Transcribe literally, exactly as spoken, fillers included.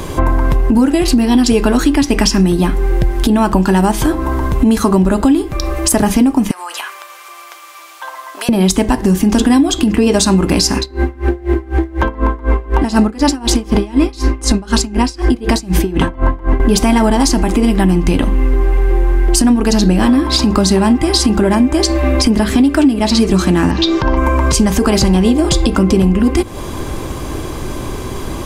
Burgers veganas y ecológicas de Casa Mella. Quinoa con calabaza, mijo con brócoli, sarraceno con cebolla. Viene en este pack de doscientos gramos que incluye dos hamburguesas. Las hamburguesas a base de cereales son bajas en grasa y ricas en fibra, y están elaboradas a partir del grano entero. Son hamburguesas veganas, sin conservantes, sin colorantes, sin transgénicos ni grasas hidrogenadas, sin azúcares añadidos y contienen gluten